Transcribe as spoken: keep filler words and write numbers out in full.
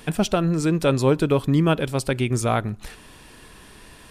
einverstanden sind, dann sollte doch niemand etwas dagegen sagen.